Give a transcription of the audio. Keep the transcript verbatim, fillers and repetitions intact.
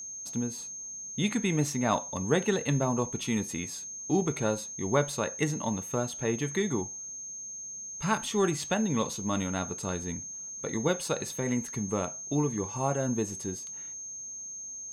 customers, you could be missing out on regular inbound opportunities, all because your website isn't on the first page of Google. Perhaps you're already spending lots of money on advertising, but your website is failing to convert all of your hard-earned visitors